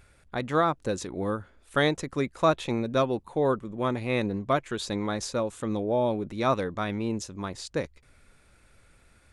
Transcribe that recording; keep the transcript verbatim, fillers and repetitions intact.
I dropped, as it were, frantically clutching the double cord with one hand and buttressing myself from the wall with the other by means of my stick.